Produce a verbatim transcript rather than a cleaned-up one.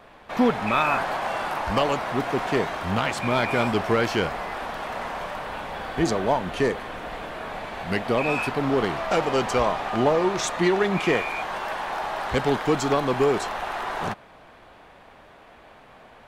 Good mark. Mullet with the kick. Nice mark under pressure. Here's a long kick. McDonald tipping Woody over the top. Low spearing kick. Hipple puts it on the boot.